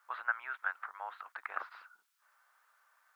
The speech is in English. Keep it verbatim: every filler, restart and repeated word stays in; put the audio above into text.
was an amusement for most of the guests.